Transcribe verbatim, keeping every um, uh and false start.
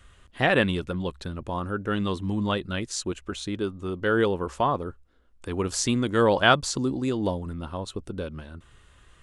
Had any of them looked in upon her during those moonlight nights which preceded the burial of her father, they would have seen the girl absolutely alone in the house with the dead man.